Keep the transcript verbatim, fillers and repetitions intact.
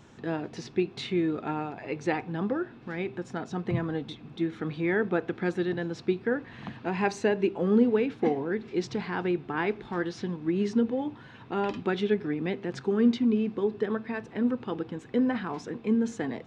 uh, to speak to uh, exact number, right? That's not something I'm going to do from here, but the President and the Speaker uh, have said the only way forward is to have a bipartisan, reasonable uh, budget agreement that's going to need both Democrats and Republicans in the House and in the Senate